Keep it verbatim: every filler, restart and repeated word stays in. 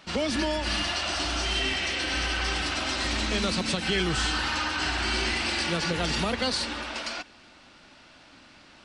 Κόσμο. Ένας από τους αγγέλους μιας μεγάλης μάρκας.